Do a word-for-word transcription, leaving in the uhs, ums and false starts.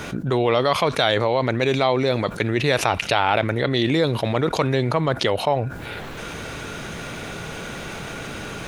ดูแล้วก็เข้าใจเพราะว่ามันไม่ได้เล่าเรื่องแบบเป็นวิทยาศาสตร์จ๋าแต่มันก็มีเรื่องของมนุษย์คนนึงเข้ามาเกี่ยวข้อง